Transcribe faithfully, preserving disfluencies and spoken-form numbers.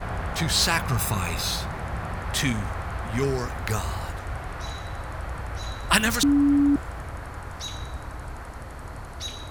to sacrifice to your God. I never